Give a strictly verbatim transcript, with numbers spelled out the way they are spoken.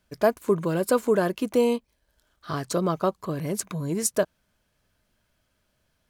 भारतांत फुटबॉलाचो फुडार कितें हाचो म्हाका खरेंच भंय दिसता.